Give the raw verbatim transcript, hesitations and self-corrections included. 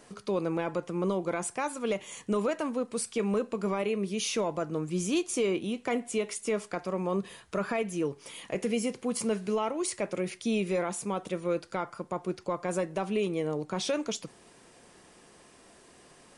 Мы об этом много рассказывали, но в этом выпуске мы поговорим еще об одном визите и контексте, в котором он проходил. Это визит Путина в Беларусь, который в Киеве рассматривают как попытку оказать давление на Лукашенко, чтобы